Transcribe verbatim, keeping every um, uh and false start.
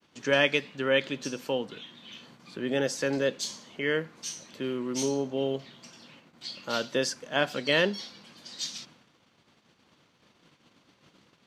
drag it directly to the folder. So we're going to send it here to removable uh, disk F again.